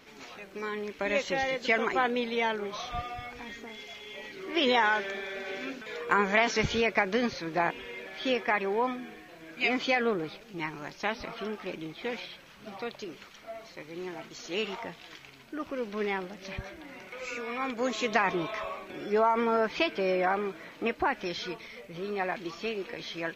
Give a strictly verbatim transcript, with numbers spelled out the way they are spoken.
Mani părăsește. Cel mai... familia lui. Asta. Vine altul. Am vrea să fie ca dânsul, dar fiecare om în felul lui. Ne-a învățat să fim credincioși în tot timpul. Să venim la biserică. Lucruri bune am învățat. Și un om bun și darnic. Eu am fete, am nepoate și vine la biserică și el